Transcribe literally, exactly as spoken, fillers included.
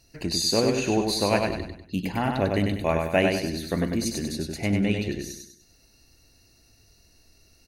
is so short-sighted he can't identify faces from a distance of ten meters.